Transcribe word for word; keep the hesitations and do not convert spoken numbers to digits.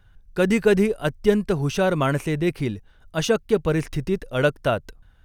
कधीकधी अत्यंत हुशार माणसेदेखील अशक्य परिस्थितीत अडकतात.